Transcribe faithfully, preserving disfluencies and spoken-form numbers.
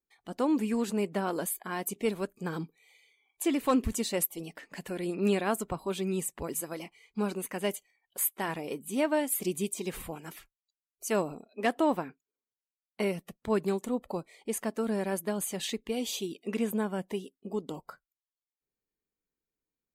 потом в Южный Даллас, а теперь вот нам. Телефон-путешественник, который ни разу, похоже, не использовали. Можно сказать, старая дева среди телефонов. Все, готово. Эд поднял трубку, из которой раздался шипящий, грязноватый гудок.